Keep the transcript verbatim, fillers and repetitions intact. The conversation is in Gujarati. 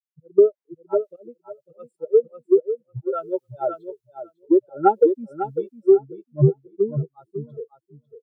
કર્ણાટકની